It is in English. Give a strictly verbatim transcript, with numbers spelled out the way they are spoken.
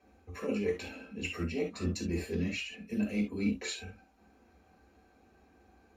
The project is projected to be finished in eight weeks.